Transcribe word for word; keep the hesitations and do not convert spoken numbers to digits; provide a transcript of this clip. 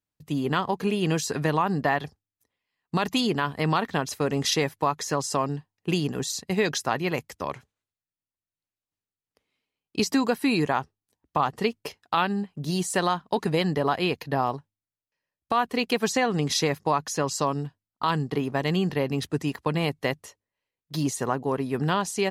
Martina och Linus Velander. Martina är marknadsföringschef på Axelsson, Linus är högstadielektor. I stuga fyra, Patrik, Ann, Gisela och Vendela Ekdal. Patrik är försäljningschef på Axelsson, Ann driver en inredningsbutik på nätet. Gisela går i gymnasiet